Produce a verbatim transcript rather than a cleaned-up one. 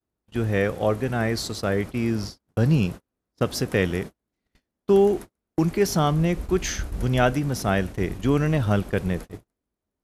جو ہے organise societies بنی سب سے پہلے، تو ان کے سامنے کچھ بنیادی مسائل تھے جو انہوں نے حل کرنے تھے.